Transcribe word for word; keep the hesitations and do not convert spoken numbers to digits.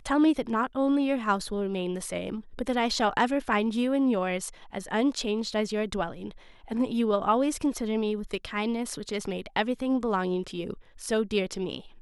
Tell me that not only your house will remain the same, but that I shall ever find you and yours as unchanged as your dwelling, and that you will always consider me with the kindness which has made everything belonging to you so dear to me.